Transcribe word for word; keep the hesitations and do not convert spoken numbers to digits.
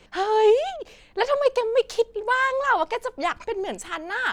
เฮ้ยแล้วทำไมแกไม่คิดบ้างล่ะว่าแกจะอยากเป็นเหมือนฉันน่ะ